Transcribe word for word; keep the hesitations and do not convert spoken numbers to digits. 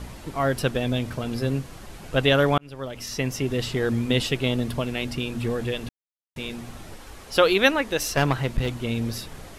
are to Bama and Clemson, but the other ones were like Cincy this year, Michigan in twenty nineteen, Georgia in twenty nineteen. So even like the semi-big games